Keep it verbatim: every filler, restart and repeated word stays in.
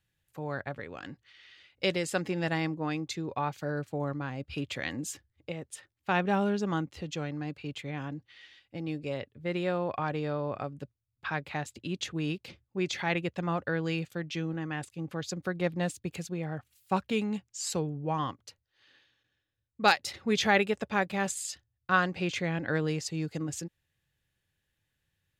for everyone. It is something that I am going to offer for my patrons. It's five dollars a month to join my Patreon, and you get video, audio of the podcast each week. We try to get them out early for June. I'm asking for some forgiveness because we are fucking swamped. But we try to get the podcasts on Patreon early so you can listen.